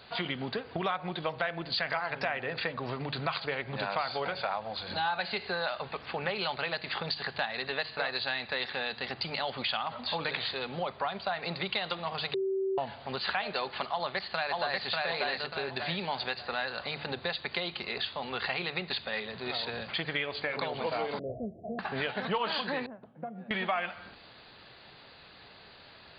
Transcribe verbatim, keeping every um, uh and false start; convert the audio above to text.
Jullie moeten? Hoe laat moeten? Want wij moeten, het zijn rare tijden in Vancouver. We moeten nachtwerk, moet ja, het vaak worden. S'avonds is het. Nou, wij zitten op, voor Nederland relatief gunstige tijden. De wedstrijden zijn tegen, tegen tien, elf uur 's avonds. Oh, lekker. Dus uh, mooi primetime. In het weekend ook nog eens een keer. Want het schijnt ook van alle wedstrijden alle tijdens wedstrijden de Spelen dat de, de viermanswedstrijd een van de best bekeken is van de gehele winterspelen. Dus uh, zit de wereldster bij ons op tafel. Jongens, goed. Dank jullie waren.